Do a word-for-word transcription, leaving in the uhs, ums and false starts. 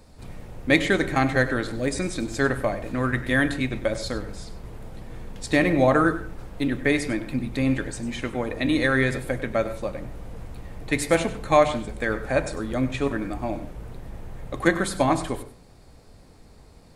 Make sure the contractor is licensed and certified in order to guarantee the best service. Standing water in your basement can be dangerous, and you should avoid any areas affected by the flooding. Take special precautions if there are pets or young children in the home. A quick response to a